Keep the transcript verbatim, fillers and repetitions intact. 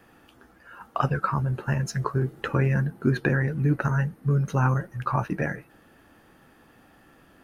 Other common plants include toyon, gooseberry, lupine, moonflower, and coffeeberry.